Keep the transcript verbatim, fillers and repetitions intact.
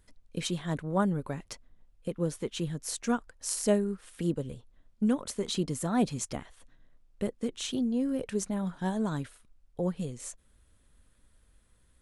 If she had one regret, it was that she had struck so feebly. Not that she desired his death, but that she knew it was now her life or his.